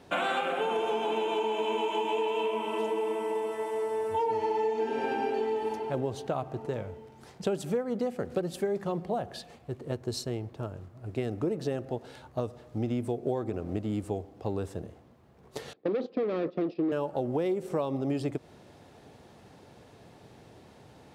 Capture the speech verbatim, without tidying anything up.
And we'll stop it there. So it's very different, but it's very complex at, at the same time. Again, good example of medieval organum, medieval polyphony. But let's turn our attention now away from the music of